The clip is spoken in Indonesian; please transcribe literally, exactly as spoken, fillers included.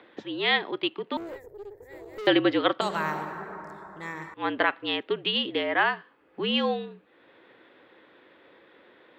Aslinya utiku tuh tinggal di Mojokerto kan. Nah, ngontraknya itu di daerah Wiyung.